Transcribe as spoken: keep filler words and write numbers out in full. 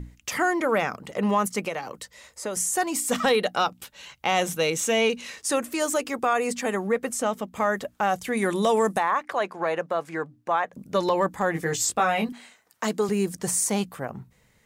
turned around and wants to get out. So sunny side up, as they say. So it feels like your body is trying to rip itself apart uh, through your lower back, like right above your butt, the lower part of your spine. I believe the sacrum.